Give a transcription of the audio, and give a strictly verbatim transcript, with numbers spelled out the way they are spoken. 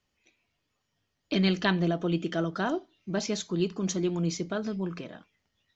En el camp de la política local, va ser escollit conseller municipal de Bolquera.